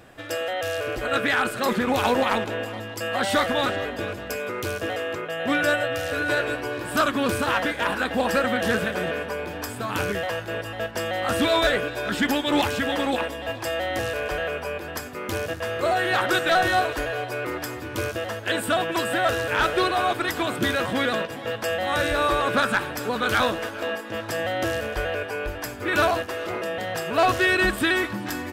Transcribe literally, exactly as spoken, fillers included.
انا في عرس خوتي روحوا روحوا الشكمان ولا زرقوا صاحبي احلى كوافير في الجزائر صاحبي اسواوي شيبوا مروح شيبوا مروح يا احمد هيا عصام بلوزال عبدولا افريكوس بلال خويا هيا فتح وفتحوه بلا لا فيريتي